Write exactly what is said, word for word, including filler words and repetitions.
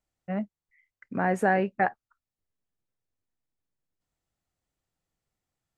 né? Mas aí, ca-